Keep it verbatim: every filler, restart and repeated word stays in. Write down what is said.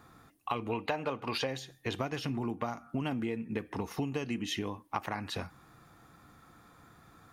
Al voltant del procés es va desenvolupar un ambient de profunda divisió a França.